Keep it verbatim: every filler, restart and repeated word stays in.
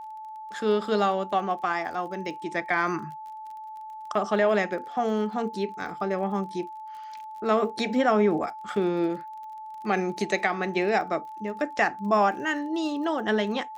คือคือเราตอนมปลายอะเราเป็นเด็กกิจกรรมเขาเขาเรียกว่าอะไรแบบห้องห้องกิฟต์อะเขาเรียกว่าห้องกิฟต์แล้วกิฟต์ที่เราอยู่อะคือมันกิจกรรมมันเยอะอะแบบเดี๋ยวก็จัดบอร์ดนั่นนี่โน่นอะไรเงี้ย